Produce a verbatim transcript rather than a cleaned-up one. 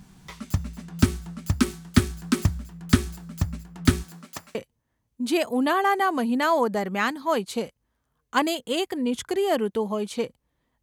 જે ઉનાળાના મહિનાઓ દરમિયાન હોય છે અને એક નિષ્ક્રિય ઋતુ હોય છે.